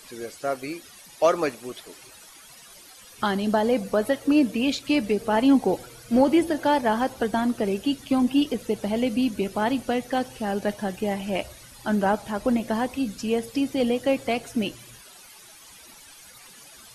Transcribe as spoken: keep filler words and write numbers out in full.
अर्थव्यवस्था भी और मजबूत होगी। आने वाले बजट में देश के व्यापारियों को मोदी सरकार राहत प्रदान करेगी, क्योंकि इससे पहले भी व्यापारी वर्ग का ख्याल रखा गया है। अनुराग ठाकुर ने कहा कि जीएसटी से लेकर टैक्स में